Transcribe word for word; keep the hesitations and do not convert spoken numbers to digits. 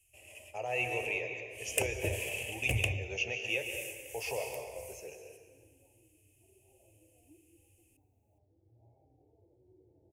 Arai gorriak, estebeteak, urinak edo esnekiak osoak batez ere.